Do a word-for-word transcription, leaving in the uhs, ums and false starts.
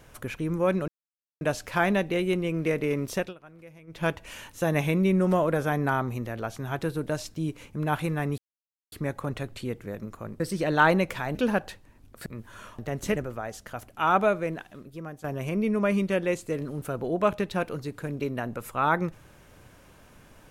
geschrieben worden und dass keiner derjenigen, der den Zettel rangehängt hat, seine Handynummer oder seinen Namen hinterlassen hatte, sodass die im Nachhinein nicht mehr kontaktiert werden konnten. Dass sich alleine kein Zettel hat, dann zählt eine Beweiskraft. Aber wenn jemand seine Handynummer hinterlässt, der den Unfall beobachtet hat und Sie können den dann befragen,